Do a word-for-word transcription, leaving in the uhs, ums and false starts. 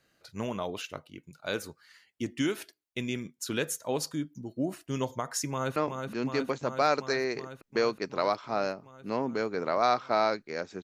nun ausschlaggebend. Also, ihr dürft en dem zuletzt ausgeübten Beruf nur noch maximal no, mal, de un mal, tiempo a esta mal, parte mal, veo que trabaja, ¿no? Veo que trabaja, que hace